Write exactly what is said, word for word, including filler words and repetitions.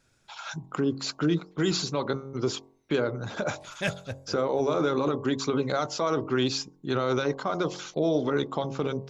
Greeks, Greek, Greece is not going to disappear. So although there are a lot of Greeks living outside of Greece, you know, they're kind of all very confident